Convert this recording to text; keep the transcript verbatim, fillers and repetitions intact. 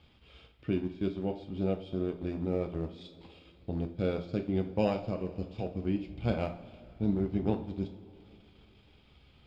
previously, as the wasp was absolutely murderous on the pears, taking a bite out of the top of each pear, then moving on to this